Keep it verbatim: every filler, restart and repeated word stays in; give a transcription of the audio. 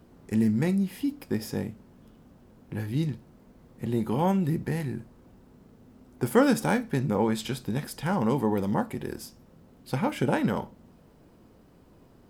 Elle est magnifique, they say. La ville, elle est grande et belle. The furthest I've been, though, is just the next town over where the market is. So how should I know?